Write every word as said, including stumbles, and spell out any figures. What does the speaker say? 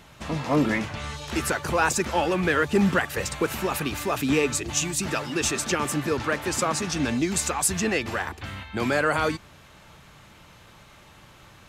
I'm hungry. It's a classic all-American breakfast with fluffity, fluffy eggs and juicy, delicious Johnsonville breakfast sausage in the new sausage and egg wrap. No matter how you...